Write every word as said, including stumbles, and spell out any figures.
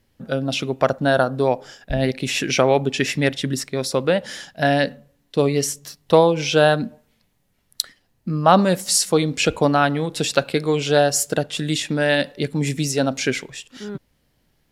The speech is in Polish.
naszego partnera do jakiejś żałoby czy śmierci bliskiej osoby, to jest to, że mamy w swoim przekonaniu coś takiego, że straciliśmy jakąś wizję na przyszłość.